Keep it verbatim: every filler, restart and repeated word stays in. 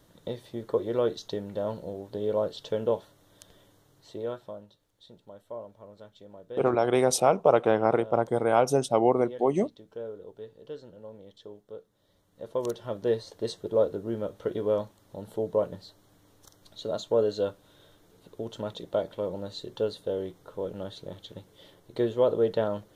if you've got your lights dimmed down or the lights turned off. See, I find since my fire alarm panel is actually in my bed. Pero le agrega sal para que agarre, para que realce el sabor del pollo. Do glow a little bit. It doesn't annoy me at all, but if I would have this, this would light the room up pretty well on full brightness. So that's why there's a automatic backlight on this. It does vary quite nicely actually. It goes right the way down